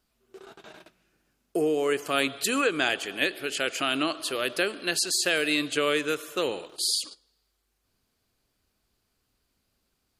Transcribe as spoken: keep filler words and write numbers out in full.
Or if I do imagine it, which I try not to, I don't necessarily enjoy the thoughts.